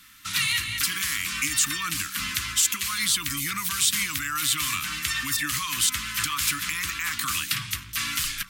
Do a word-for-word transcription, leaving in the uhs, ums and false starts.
Today, it's Wonder, Stories of the University of Arizona, with your host, Doctor Ed Ackerley.